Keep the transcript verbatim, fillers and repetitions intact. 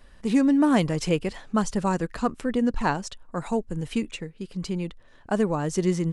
The human mind, I take it, must have either comfort in the past or hope in the future, he continued. Otherwise it is in